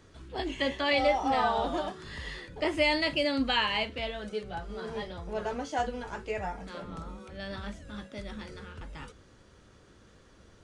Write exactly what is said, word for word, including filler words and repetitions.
Magta-toilet na ako. Kasi ang laki ng bahay, pero di ba, ma, ano, wala masyadong nakatira. Oo, wala na kasi nakatira, nakakatakot.